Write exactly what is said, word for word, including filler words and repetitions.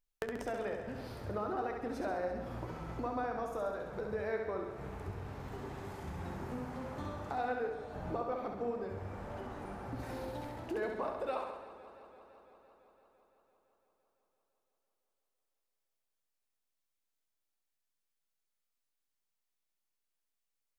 خليك شغله انه انا هلا كثير شايل ما معي مصاري بدي اكل عارف ما بحبوني كليوباترا